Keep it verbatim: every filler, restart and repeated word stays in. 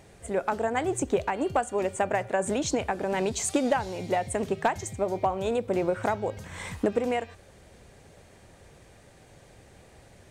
Агроаналитики, они позволят собрать различные агрономические данные для оценки качества выполнения полевых работ. Например,